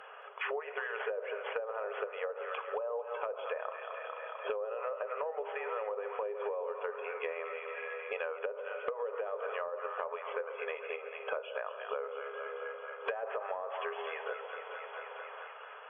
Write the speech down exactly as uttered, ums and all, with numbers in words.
forty-three receptions, seven hundred seventy yards, twelve touchdowns. So in a, in a normal season where they play twelve or thirteen games, you know, that's over one thousand yards and probably seventeen, eighteen touchdowns. So that's a monster season.